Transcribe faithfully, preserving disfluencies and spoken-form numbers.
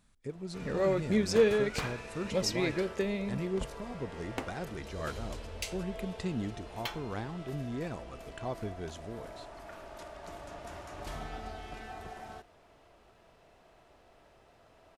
It was heroic music. First must be a good thing. And he was probably badly jarred up, for he continued to hop around and yell at the top of his voice.